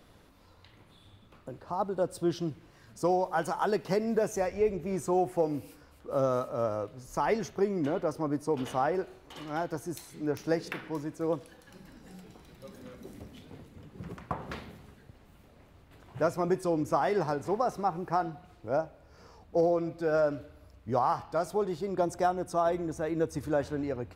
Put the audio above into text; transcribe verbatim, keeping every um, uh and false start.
Ein Kabel dazwischen. So, also alle kennen das ja irgendwie so vom äh, äh, Seilspringen, ne? Dass man mit so einem Seil, na, das ist eine schlechte Position. Dass man mit so einem Seil halt sowas machen kann. Ja? Und äh, ja, das wollte ich Ihnen ganz gerne zeigen. Das erinnert Sie vielleicht an Ihre